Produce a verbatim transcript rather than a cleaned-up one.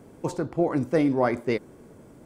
Most important thing right there.